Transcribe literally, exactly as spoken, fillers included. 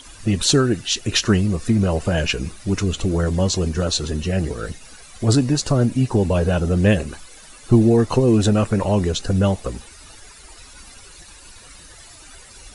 The absurd ex extreme of female fashion, which was to wear muslin dresses in January, was at this time equalled by that of the men, who wore clothes enough in August to melt them.